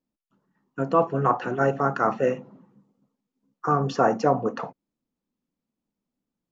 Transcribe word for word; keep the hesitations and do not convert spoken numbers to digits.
有多款立體拉花咖啡，啱晒週末同